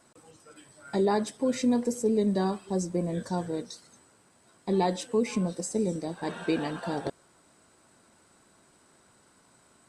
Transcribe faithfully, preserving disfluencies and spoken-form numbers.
A large portion of the cylinder has been uncovered. A large portion of the cylinder had been uncovered.